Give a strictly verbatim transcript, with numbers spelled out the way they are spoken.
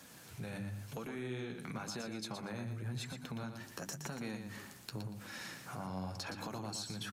네, 월요일 맞이하기 전에 우리 한 시간 동안 따뜻하게 또 어, 잘 걸어봤으면 좋겠습니다.